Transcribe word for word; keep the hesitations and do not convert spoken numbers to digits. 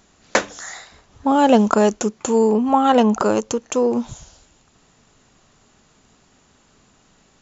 маленькая туту маленькая туту